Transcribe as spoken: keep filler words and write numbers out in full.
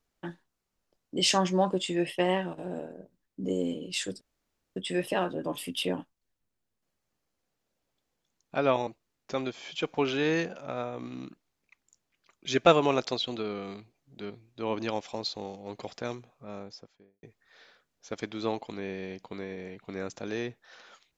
des changements que tu veux faire, euh, des choses que tu veux faire de- dans le futur? Alors, en termes de futurs projets, euh, j'ai pas vraiment l'intention de, de, de revenir en France en, en court terme. Euh, ça fait, ça fait douze ans qu'on est, qu'on est, qu'on est installé.